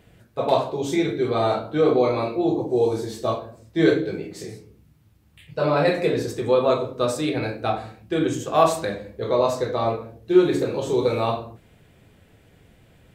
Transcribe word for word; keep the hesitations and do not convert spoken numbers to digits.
Tapahtuu siirtyvää työvoiman ulkopuolisista työttömiksi. Tämä hetkellisesti voi vaikuttaa siihen, että työllisyysaste, joka lasketaan työllisten osuutena